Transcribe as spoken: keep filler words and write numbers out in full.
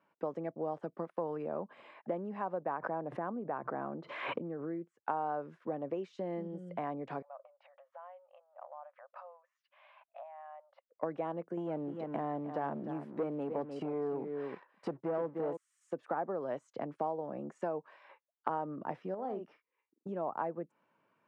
building up wealth, a portfolio. Then you have a background, a family background in your roots of renovations, mm-hmm. and you're talking about interior design in a lot of your posts, and organically, and and, and um, you've been able been to to build this subscriber list and following. So um, I feel like, you know, I would